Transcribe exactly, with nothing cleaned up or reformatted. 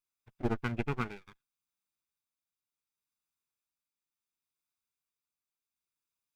urusan gitu kali ya.